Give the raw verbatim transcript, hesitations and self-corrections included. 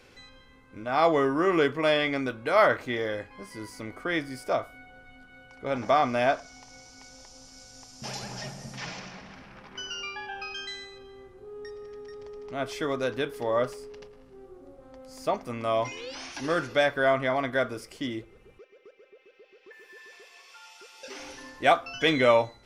Now we're really playing in the dark here. This is some crazy stuff. Let's go ahead and bomb that. Not sure what that did for us. Something though. Merge back around here. I want to grab this key. Yep, bingo.